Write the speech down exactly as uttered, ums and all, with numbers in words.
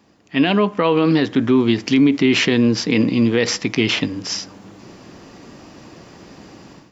Another problem has to do with limitations in investigations.